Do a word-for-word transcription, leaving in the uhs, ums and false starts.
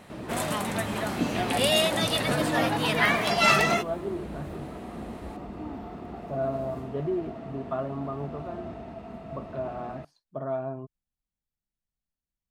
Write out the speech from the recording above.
Eh, no lleves eso de tierra. Um, jadi di Palembang itu kan bekas perang